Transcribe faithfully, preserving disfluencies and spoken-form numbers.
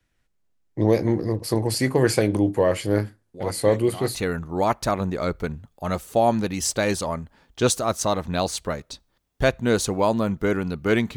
Não é, não, você não conseguia conversar em grupo, eu acho, né? Era só Wartburg duas pessoas. Night Heron right out in the open on a farm that he stays on just outside of Nelspruit. Pat Nurse, a well-known birder in the birding